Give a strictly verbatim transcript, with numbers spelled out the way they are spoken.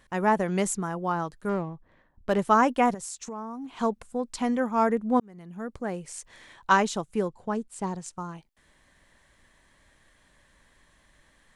I rather miss my wild girl, but if I get a strong, helpful, tender-hearted woman in her place, I shall feel quite satisfied.